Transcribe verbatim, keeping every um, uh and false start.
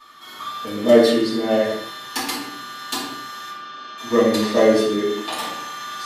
And the motor is now running closely.